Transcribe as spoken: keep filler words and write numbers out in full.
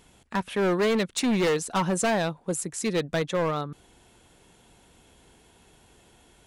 After a reign of two years, Ahaziah was succeeded by Joram.